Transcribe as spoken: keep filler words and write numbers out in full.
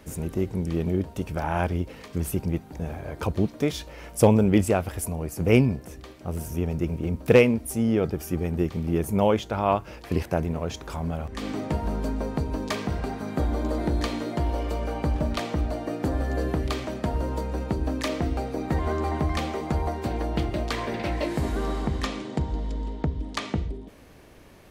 Dass es nicht irgendwie nötig wäre, weil es irgendwie äh, kaputt ist, sondern weil sie einfach ein neues wollen. Also sie wollen irgendwie im Trend sein oder sie wollen irgendwie das Neueste haben, vielleicht auch die neueste Kamera.